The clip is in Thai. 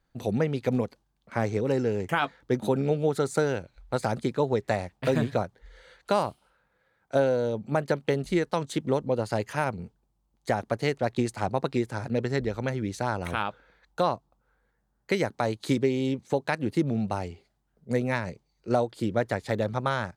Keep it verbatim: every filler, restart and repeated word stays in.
ผมไม่มีกำหนดหายเหวอะไรเลยเป็นคนโง่ๆเซ่อๆภาษาอังกฤษก็ห่วยแตกเรื่องนี้ก่อนก็เอ่อมันจำเป็นที่จะต้องชิปรถมอเตอร์ไซค์ข้ามจากประเทศปากีสถานเพราะปากีสถานในประเทศเดียวเขาไม่ให้วีซ่าเราก็ก็อยากไปขี่ไปโฟกัสอยู่ที่มุมไบง่ายๆเราขี่มาจากชายแดนพม่า